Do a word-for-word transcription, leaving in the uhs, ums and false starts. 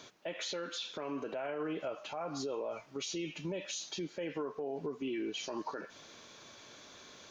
Excerpts from the Diary of Toddzilla received mixed to favorable reviews from critics.